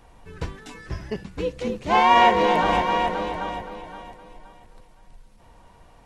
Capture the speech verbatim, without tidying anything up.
We can carry on.